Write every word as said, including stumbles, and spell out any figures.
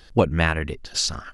what mattered it to Sam.